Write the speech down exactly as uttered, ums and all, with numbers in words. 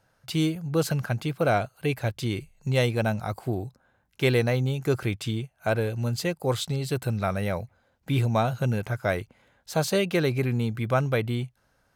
थि बोसोनखान्थिफोरा रैखाथि, न्यायगोनां आखु, गेलेनायनि गोख्रैथि आरो मोनसे कर्सनि जोथोन लानायाव बिहोमा होनो थाखाय सासे गेलेगिरिनि बिबान बायदि